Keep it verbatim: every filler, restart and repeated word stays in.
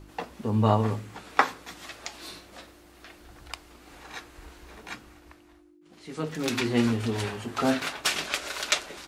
ரொம்ப ஆகணும். Si faccio il disegno su, su carta.